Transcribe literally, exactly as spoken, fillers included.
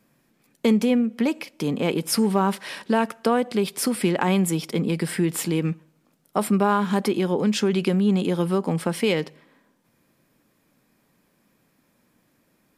In dem Blick, den er ihr zuwarf, lag deutlich zu viel Einsicht in ihr Gefühlsleben. Offenbar hatte ihre unschuldige Miene ihre Wirkung verfehlt.